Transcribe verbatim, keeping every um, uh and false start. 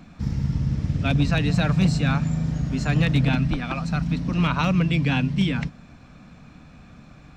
nggak bisa diservis ya, bisanya diganti ya. Kalau servis pun mahal, mending ganti ya.